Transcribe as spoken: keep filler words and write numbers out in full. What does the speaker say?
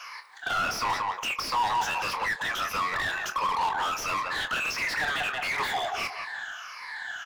Uh, someone, someone takes songs and does weird things with them and quote-unquote runs them. But in this case, kind of made it beautiful.